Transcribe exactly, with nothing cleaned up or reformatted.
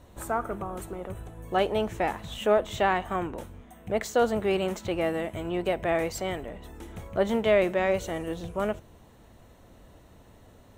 Soccer ball is made of? Lightning fast, short, shy, humble. Mix those ingredients together and you get Barry Sanders. Legendary Barry Sanders is one of